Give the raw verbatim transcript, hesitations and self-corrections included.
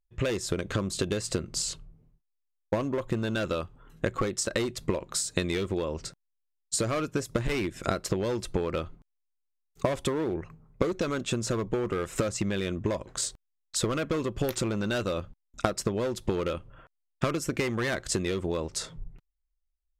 place when it comes to distance. One block in the Nether equates to eight blocks in the overworld. So how does this behave at the world's border? After all, both dimensions have a border of thirty million blocks, so when I build a portal in the Nether, at the world's border, how does the game react in the overworld?